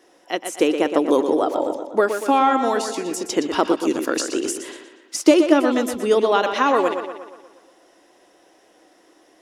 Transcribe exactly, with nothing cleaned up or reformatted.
at stake at the local level, where far more students attend public universities. State governments wield a lot of power when it